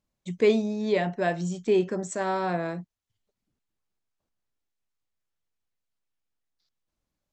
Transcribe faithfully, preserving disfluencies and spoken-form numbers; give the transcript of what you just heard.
du pays, un peu à visiter comme ça. euh.